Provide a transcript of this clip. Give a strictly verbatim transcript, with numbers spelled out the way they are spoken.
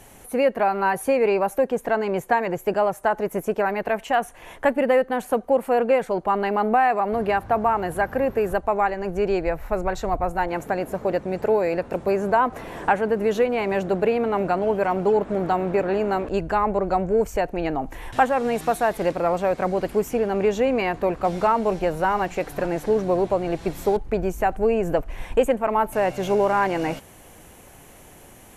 Ветра на севере и востоке страны местами достигало ста тридцати километров в час. Как передает наш СОБКОР ФРГ Шолпан Найманбаева, многие автобаны закрыты из-за поваленных деревьев. С большим опозданием в столице ходят метро и электропоезда. А ЖД-движение между Бременом, Ганновером, Дортмундом, Берлином и Гамбургом вовсе отменено. Пожарные и спасатели продолжают работать в усиленном режиме. Только в Гамбурге за ночь экстренные службы выполнили пятьсот пятьдесят выездов. Есть информация о тяжело раненых.